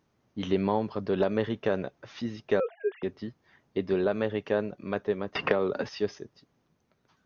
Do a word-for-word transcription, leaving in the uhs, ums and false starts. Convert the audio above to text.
Il est membre de l'American Physical Society et de l'American Mathematical Society.